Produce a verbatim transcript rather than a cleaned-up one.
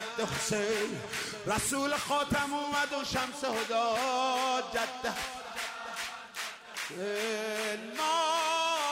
حسین رسول خاتم اومد و شمس هدا جده